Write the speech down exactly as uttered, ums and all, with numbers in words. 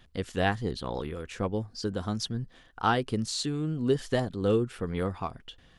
"If that is all your trouble," said the huntsman, "I can soon lift that load from your heart."